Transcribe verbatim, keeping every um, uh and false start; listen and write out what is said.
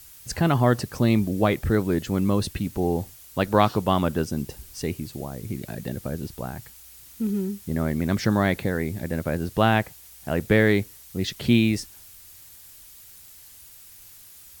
it's kind of hard to claim white privilege when most people, like Barack Obama doesn't say he's white. He identifies as black. Mm-hmm. You know what I mean? I'm sure Mariah Carey identifies as black, Halle Berry, Alicia Keys.